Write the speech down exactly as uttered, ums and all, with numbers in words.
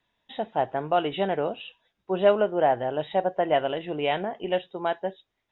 Safata amb oli generós, poseu la dorada, la ceba tallada a la juliana i les tomates